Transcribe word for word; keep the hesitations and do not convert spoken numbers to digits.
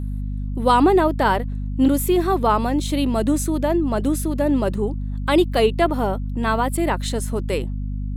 वामन अवतार नृसिंह वामन श्री मधुसूदन मधुसूदन मधू आणि कैटभ नावाचे राक्षस होते.